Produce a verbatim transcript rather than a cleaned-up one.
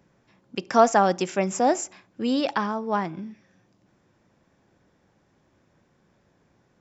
Because our differences, we are one.